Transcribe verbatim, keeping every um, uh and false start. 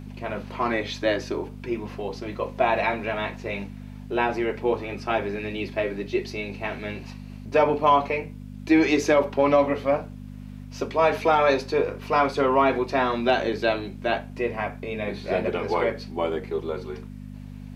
kind of punish their sort of people for. So we've got bad Amdram acting, lousy reporting and typers in the newspaper, the gypsy encampment, double parking, do-it-yourself pornographer, supplied flowers to flowers to a rival town. That is um, that did have, you know, end up in the script. Why they killed Leslie?